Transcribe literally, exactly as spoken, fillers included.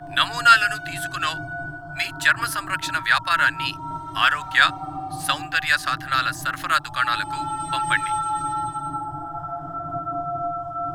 నమూనాలను తీసుకునో మీ చర్మ సంరక్షణ వ్యాపారాన్ని ఆరోగ్య, సౌందర్య సాధనాల సరఫరా దుకాణాలకు పంపండి.